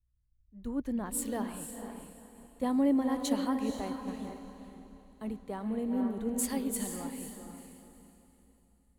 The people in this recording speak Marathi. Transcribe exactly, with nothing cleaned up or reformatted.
दूध नासलं आहे, त्यामुळे मला चहा घेता येत नाही आणि त्यामुळे मी निरुत्साही झालो आहे.